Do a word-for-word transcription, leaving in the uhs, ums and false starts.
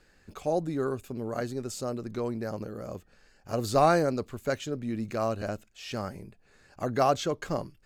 and called the earth from the rising of the sun to the going down thereof. Out of Zion the perfection of beauty God hath shined. Our God shall come,